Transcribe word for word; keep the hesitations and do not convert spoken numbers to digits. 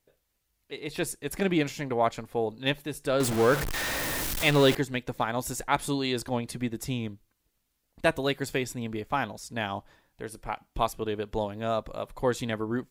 it's just it's going to be interesting to watch unfold. And if this does work and the Lakers make the finals, this absolutely is going to be the team that the Lakers face in the N B A Finals. Now, there's a possibility of it blowing up. Of course, you never root